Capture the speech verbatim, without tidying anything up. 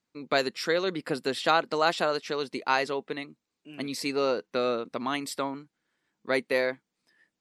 by the trailer because the shot, the last shot of the trailer is the eyes opening, mm. and you see the, the, the Mind Stone right there.